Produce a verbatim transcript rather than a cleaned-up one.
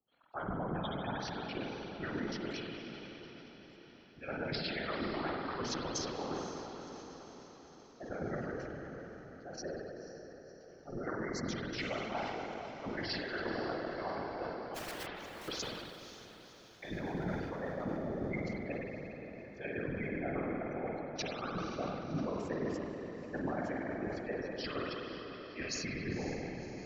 I wanted to ask you your research. That I share my personal source. And I heard, that's it. I'm going to research my life. I'm going to share what I got for some. And then we're going to pray on the week today. That it'll be another John, but both things. And my family is at church. You'll see people.